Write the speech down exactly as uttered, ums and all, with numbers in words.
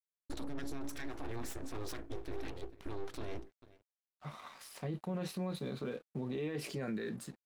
特別な使い方あります？そのさっき言ったみたいにプロンプトで。あ、最高な質問ですね、それ。僕 エーアイ 好きなんで、